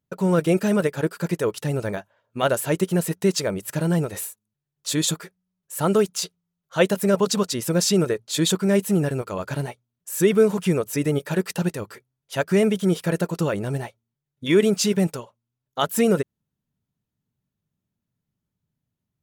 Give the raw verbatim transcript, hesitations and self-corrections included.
エアコンは限界まで軽くかけておきたいのだが、まだ最適な設定値が見つからないのです。昼食、サンドイッチ、配達がぼちぼち忙しいので昼食がいつになるのかわからない。水分補給のついでに軽く食べておく。ひゃくえん引きに引かれたことは否めない。油淋鶏弁当、暑いので